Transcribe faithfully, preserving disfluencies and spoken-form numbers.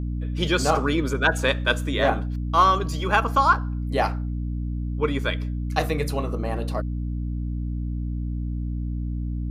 He just no. screams and that's it. That's the yeah. end. Um, do you have a thought? Yeah. What do you think? I think it's one of the Manitars.